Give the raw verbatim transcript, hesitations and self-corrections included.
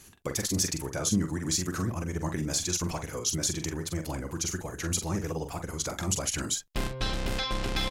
By texting sixty-four thousand, you agree to receive recurring automated marketing messages from Pocket Host. Message and data rates may apply. No purchase required. Terms apply. Available at pocket host dot com slash terms.